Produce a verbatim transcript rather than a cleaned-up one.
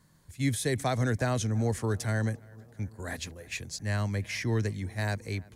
If you've saved five hundred thousand dollars or more for retirement, congratulations. Now make sure that you have a